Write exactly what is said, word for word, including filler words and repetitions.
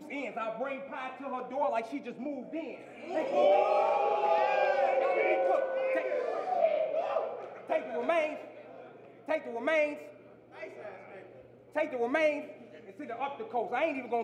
ends. I'll bring pie to her door like she just moved in. Take, take the remains. Take the remains. Take the remains and send it up the coast. I ain't even gonna